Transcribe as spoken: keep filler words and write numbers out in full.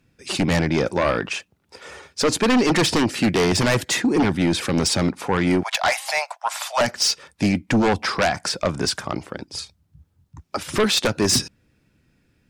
humanity at large. So it's been an interesting few days, and I have two interviews from the summit for you, which I think reflects the dual tracks of this conference. First up is